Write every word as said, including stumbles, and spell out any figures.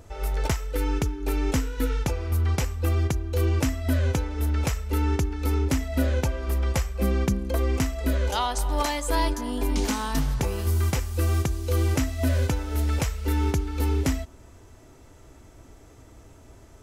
Lost boys like me are free.